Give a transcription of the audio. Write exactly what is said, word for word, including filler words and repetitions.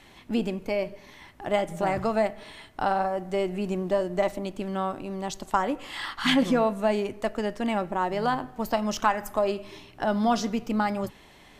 Vidim te red flagove, gde vidim da definitivno im nešto fali, ali tako da tu nema pravila. Postoji muškarac koji može biti manje